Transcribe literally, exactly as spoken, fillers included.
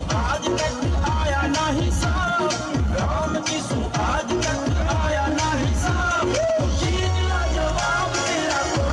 आज तक आया ना हिसाब, राम यीशु आज तक आया ना हिसाब।